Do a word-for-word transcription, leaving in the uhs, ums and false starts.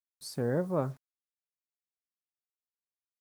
Observa.